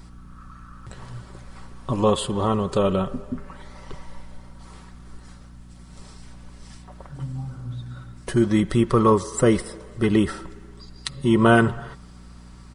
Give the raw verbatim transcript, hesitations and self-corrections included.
Allah subhanahu wa ta'ala to the people of faith, belief, Iman,